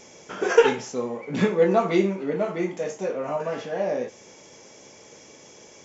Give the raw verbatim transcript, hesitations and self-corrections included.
I think so we're not being we're not being tested on how much right